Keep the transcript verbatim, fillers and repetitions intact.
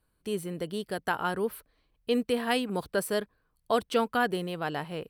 زندگی کا تعارف انتہائی مختصر اور چونکا دینے والا ہے ۔